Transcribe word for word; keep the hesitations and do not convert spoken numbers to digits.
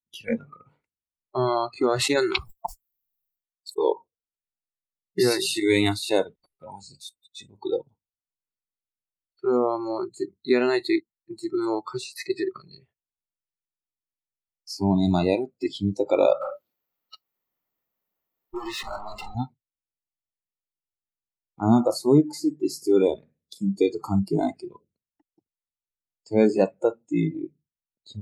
嫌いだから。ああ、今日足やんな。そう。久しぶりに足やるから、マジでちょっと地獄だわ。それはもう、やらないと自分を貸し付けてる感じ。そうね、まあやるって決めたから、やるしかないんだな。あ、なんかそういう癖って必要だよね。筋トレと関係ないけど。とりあえずやったっていう